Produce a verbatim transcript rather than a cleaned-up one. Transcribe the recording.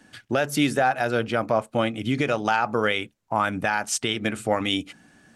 let's use that as a jump off point. If you could elaborate on that statement for me.